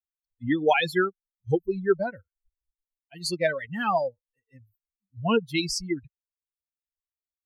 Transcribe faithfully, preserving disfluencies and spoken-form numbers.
you're wiser. Hopefully you're better. I just look at it right now. If one of J C or